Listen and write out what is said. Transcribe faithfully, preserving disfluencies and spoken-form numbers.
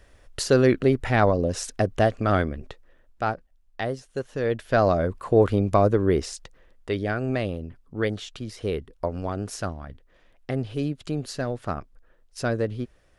absolutely powerless at that moment, but as the third fellow caught him by the wrist, the young man wrenched his head on one side and heaved himself up so that he